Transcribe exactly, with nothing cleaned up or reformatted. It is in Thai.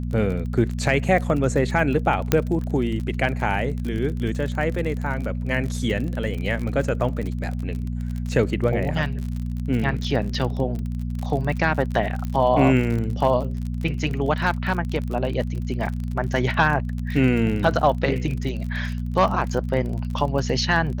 เออคือใช้แค่ conversation หรือเปล่าเพื่อพูดคุยปิดการขายหรือหรือจะใช้ไปในทางแบบงานเขียนอะไรอย่างเงี้ยมันก็จะต้องเป็นอีกแบบนึงเชลคิดว่าไงครับงานงานเขียนเชลคงคงไม่กล้าไปแตะพอพอจริงๆรู้ว่าถ้าถ้ามันเก็บรายละเอียดจริงๆอ่ะมันจะยากถ้าจะเอาเป็นจริงๆก็อาจจะเป็น conversation แ